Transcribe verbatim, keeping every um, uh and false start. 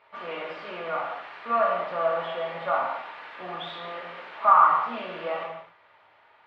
铁细软，润泽旋转，五十法纪言。